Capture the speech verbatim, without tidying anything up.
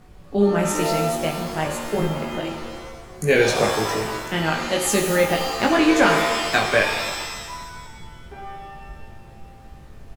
all my stitching's back in place automatically. Yeah, that's quite cool too. I know, that's super epic. And what are you drawing? Outback.